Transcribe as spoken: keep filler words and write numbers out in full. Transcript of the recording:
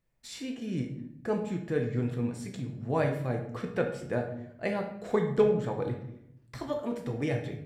ꯁꯤꯒꯤ ꯀꯝꯄ꯭ꯌꯨꯇꯔ ꯌꯣꯟꯐꯝ ꯑꯁꯤꯒꯤ ꯋꯥꯏ-ꯐꯥꯏ ꯈꯨꯇꯞꯁꯤꯗ ꯑꯩꯍꯥꯛ ꯈꯣꯏꯗꯧ ꯁꯥꯎꯒꯠꯂꯤ꯫ ꯊꯕꯛ ꯑꯃꯠꯇ ꯇꯧꯕ ꯌꯥꯗ꯭ꯔꯦ꯫